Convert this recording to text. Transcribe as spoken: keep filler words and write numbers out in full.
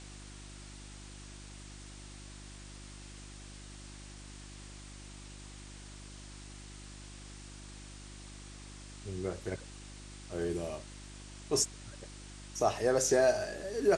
بقى كده. اي لا. بص، صح يا بس يا